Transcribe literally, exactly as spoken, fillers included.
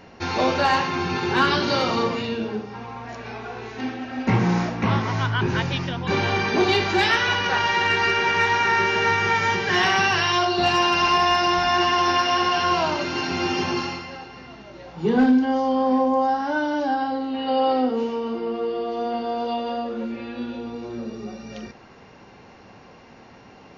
for that I love you. I, I, I can't get a hold of it. When you cry out loud, you know I love you.